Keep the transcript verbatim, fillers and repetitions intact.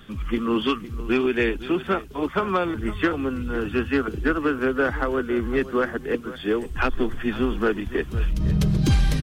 بنزول بولاية سوسة، وثم اللي جاوا من جزيرة جربز هذا حوالي مئة واحد أمس جاوا حطوا في زوز مبيتات.